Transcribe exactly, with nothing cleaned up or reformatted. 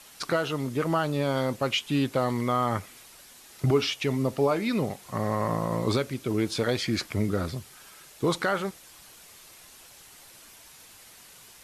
Скажем, Германия почти там на больше, чем наполовину э, запитывается российским газом, то, скажем,